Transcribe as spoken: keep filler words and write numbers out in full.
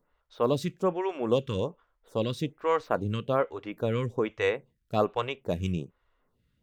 চলচ্চিত্ৰবোৰো মূলতঃ চলচ্চিত্ৰৰ স্বাধীনতাৰ অধিকাৰৰ সৈতে কাল্পনিক কাহিনী।